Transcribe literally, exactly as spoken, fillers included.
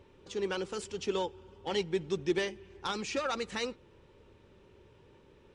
Manifesto ছিল অনেক বিদ্যুৎ দিবে। আই এম শিওর, আমি থ্যাংক